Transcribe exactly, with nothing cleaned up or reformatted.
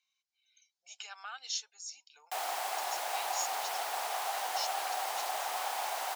Die germanische Besiedlung zunächst durch die Römer und später durch die Franken.